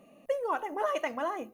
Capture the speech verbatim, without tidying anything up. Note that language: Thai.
จริงเหรอแต่งเมื่อไหร่แต่งเมื่อไหร่